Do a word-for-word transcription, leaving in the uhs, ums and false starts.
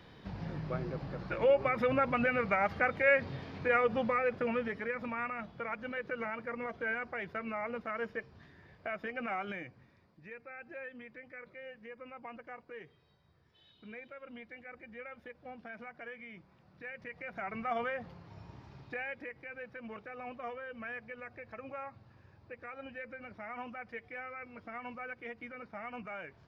ਤੇ ਉਹ ਬਸ ਉਹਨਾਂ ਬੰਦਿਆਂ ਨੇ ਅਰਦਾਸ ਕਰਕੇ ਤੇ ਉਸ ਤੋਂ ਬਾਅਦ ਇੱਥੇ ਹੁਣ ਵਿਕ ਰਿਹਾ ਸਮਾਨ। ਤੇ ਅੱਜ ਮੈਂ ਇੱਥੇ ਐਲਾਨ ਕਰਨ ਵਾਸਤੇ ਆਇਆ, ਭਾਈ ਸਾਹਿਬ ਨਾਲ ਨੇ, ਸਾਰੇ ਸਿੱਖ ਸਿੰਘ ਨਾਲ ਨੇ। ਜੇ ਤਾਂ ਅੱਜ ਮੀਟਿੰਗ ਕਰਕੇ ਜੇ ਤਾਂ ਨਾ ਬੰਦ ਕਰਤੇ, ਨਹੀਂ ਤਾਂ ਫਿਰ ਮੀਟਿੰਗ ਕਰਕੇ ਜਿਹੜਾ ਸਿੱਖ ਕੌਮ ਫੈਸਲਾ ਕਰੇਗੀ, ਚਾਹੇ ਠੇਕੇ ਸਾੜਨ ਦਾ ਹੋਵੇ, ਚਾਹੇ ਠੇਕੇ ਦੇ ਇੱਥੇ ਮੋਰਚਾ ਲਾਉਣ ਦਾ ਹੋਵੇ, ਮੈਂ ਅੱਗੇ ਲੱਗ ਕੇ ਖੜੂੰਗਾ। ਤੇ ਕੱਲ੍ਹ ਨੂੰ ਜੇ ਤੇ ਨੁਕਸਾਨ ਹੁੰਦਾ, ਠੇਕਿਆਂ ਦਾ ਨੁਕਸਾਨ ਹੁੰਦਾ ਜਾਂ ਕਿਸੇ ਚੀਜ਼ ਦਾ ਨੁਕਸਾਨ ਹੁੰਦਾ ਹੈ,